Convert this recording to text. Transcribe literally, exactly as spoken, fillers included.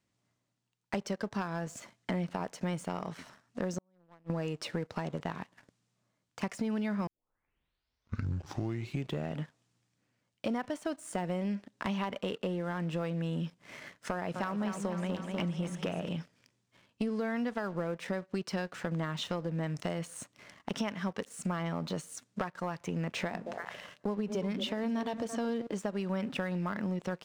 I took a pause and I thought to myself, there's only one way to reply to that. Text me when you're home. Thankfully he did. In episode seven, I had Aaron join me for I Found My Soulmate and He's Gay. You learned of our road trip we took from Nashville to Memphis. I can't help but smile just recollecting the trip. What we didn't share in that episode is that we went during Martin Luther